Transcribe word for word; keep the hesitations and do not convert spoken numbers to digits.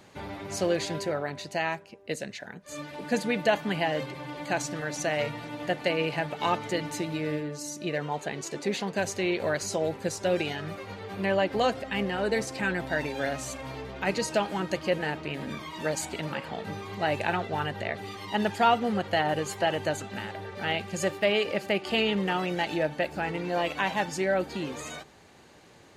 solution to a wrench attack is insurance. Because we've definitely had customers say that they have opted to use either multi-institutional custody or a sole custodian. And they're like, look, I know there's counterparty risk. I just don't want the kidnapping risk in my home. Like, I don't want it there. And the problem with that is that it doesn't matter, right? Because if they if they came knowing that you have Bitcoin and you're like, I have zero keys,